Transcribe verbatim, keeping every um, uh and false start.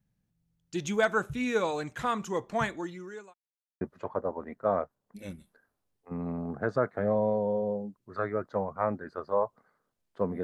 Did you ever feel and come to a point where you realized 부족하다 보니까 네네. 음, 회사 경영 의사결정을 하는 데 있어서 좀 이게